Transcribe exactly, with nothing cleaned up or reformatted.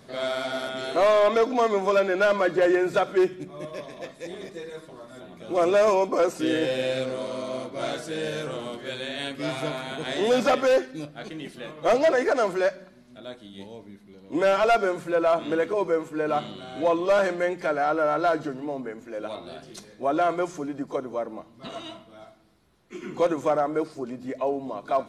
Non, mais comment me voilà nena magia yenzape? Voilà, on passe. Yenzape? Angana ikana mfle. Mais ala ben mfle la, meleka ben mfle la. Wallahi men kala ala ala jonimo ben mfle la. Wallahi me folie du Côte d'Ivoire ma. Côte d'Ivoire me folie di auma ka